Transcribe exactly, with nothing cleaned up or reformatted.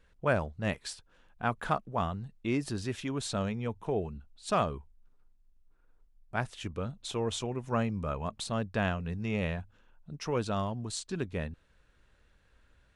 Well, next, our cut one is as if you were sowing your corn. So, Bathsheba saw a sort of rainbow upside down in the air, and Troy's arm was still again.